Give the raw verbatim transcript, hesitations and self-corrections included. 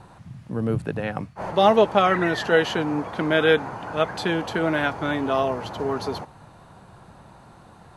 remove the dam. Bonneville Power Administration committed up to two and a half million dollars towards this